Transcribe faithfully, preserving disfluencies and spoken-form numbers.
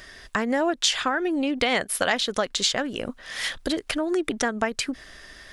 I know a charming new dance that I should like to show you, but it can only be done by two.